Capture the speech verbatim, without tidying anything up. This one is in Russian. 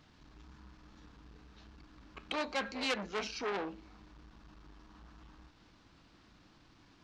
Кто котлет зашел?